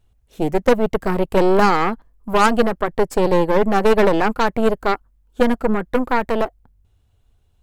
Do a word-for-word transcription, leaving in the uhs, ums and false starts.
எதிர்த்த வீட்டுக்காரிக்கெல்லாம் வாங்கின பட்டு சேலைகள் நகைகள் எல்லாம் காட்டியிருக்கா, எனக்கு மட்டும் காட்டல.